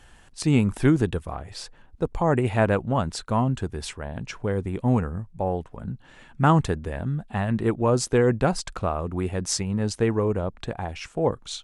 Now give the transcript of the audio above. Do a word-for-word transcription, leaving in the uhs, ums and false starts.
Seeing through the device, the party had at once gone to this ranch where the owner, Baldwin, mounted them, and it was their dust cloud we had seen as they rode up to Ash Forks.